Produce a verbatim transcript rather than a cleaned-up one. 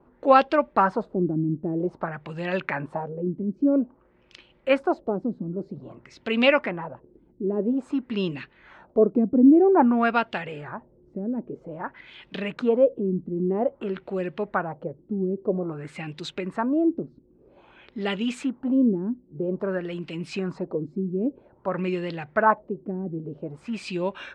cuatro pasos fundamentales para poder alcanzar la intención. Estos pasos son los siguientes. Primero que nada, la disciplina, porque aprender una nueva tarea, sea la que sea, requiere entrenar el cuerpo para que actúe como lo desean tus pensamientos. La disciplina dentro de la intención se consigue por medio de la práctica, del ejercicio,